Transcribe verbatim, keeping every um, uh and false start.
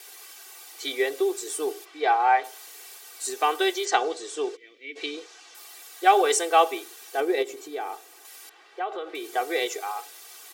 体圆度指数 B R I、脂肪堆积产物指数 L A P、腰围身高比 W H T R、腰臀比 W H R。